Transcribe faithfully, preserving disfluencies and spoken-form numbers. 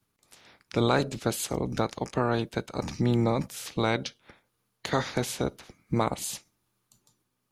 The light vessel that operated at Minot Ledge, Cohasset, Mass.